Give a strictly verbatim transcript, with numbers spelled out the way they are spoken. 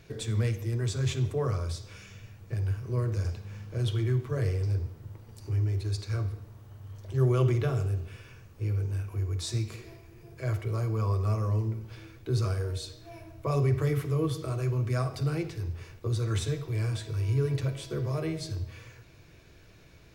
to make the intercession for us. And Lord, that as we do pray, and then we may just have your will be done, and even that we would seek after thy will and not our own desires. Father, we pray for those not able to be out tonight and those that are sick. We ask that a healing touch their bodies, and